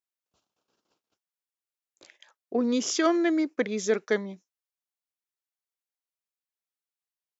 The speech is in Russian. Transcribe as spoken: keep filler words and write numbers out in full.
унесенными призраками